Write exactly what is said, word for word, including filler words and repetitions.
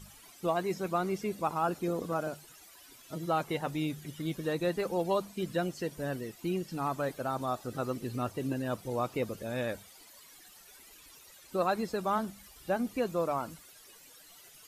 तो आज इस रबानी सी पहाड़ के ऊपर अल्लाह के हबीब तशरीफ ले गए थे। ओहद की जंग से पहले तीन सहाबा कराम हज़रत इस नासिर मैंने आपको वाक़या बताया है। तो हाजी साहबान जंग के दौरान